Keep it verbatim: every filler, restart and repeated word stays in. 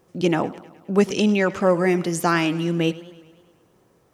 you know, within your program design, you make